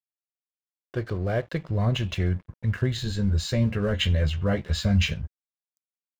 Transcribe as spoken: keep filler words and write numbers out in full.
The galactic longitude increases in the same direction as right ascension.